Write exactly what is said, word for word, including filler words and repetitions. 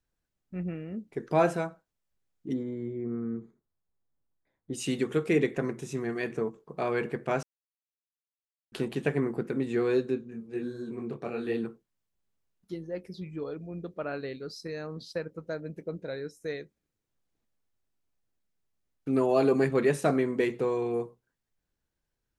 Ujú. qué pasa. Y, y sí, yo creo que directamente sí me meto a ver qué pasa. ¿Quién quita que me encuentre mi yo de- de- de- del mundo paralelo? Quién sabe que su yo del mundo paralelo sea un ser totalmente contrario a usted. No, a lo mejor ya hasta me invento